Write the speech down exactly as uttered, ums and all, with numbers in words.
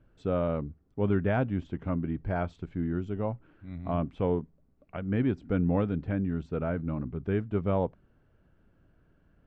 uh, well, their dad used to come, but he passed a few years ago. Mm-hmm. Um, so I, maybe it's been more than ten years that I've known him, but they've developed